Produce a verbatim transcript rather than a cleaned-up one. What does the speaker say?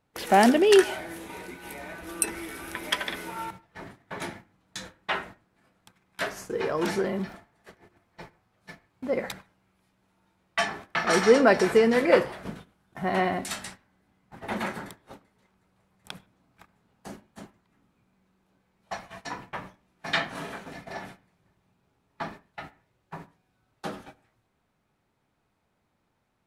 It's fine to me. Let's see, I'll zoom. There. I'll zoom, I can see and they're good.